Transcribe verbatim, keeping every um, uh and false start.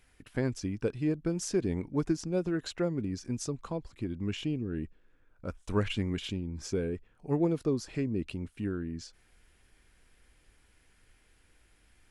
He'd fancied that he had been sitting with his nether extremities in some complicated machinery, a threshing machine, say, or one of those haymaking furies.